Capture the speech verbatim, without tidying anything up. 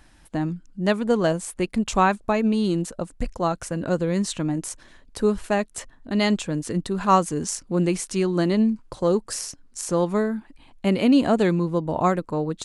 them. Nevertheless, they contrived by means of picklocks and other instruments to effect an entrance into houses when they steal linen, cloaks, silver, and any other movable article which